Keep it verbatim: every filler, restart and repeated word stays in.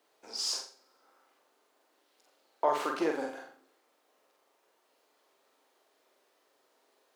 are forgiven.